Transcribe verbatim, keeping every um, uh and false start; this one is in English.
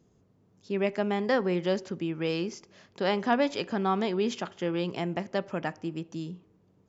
he recommended wages to be raised to encourage economic restructuring and better productivity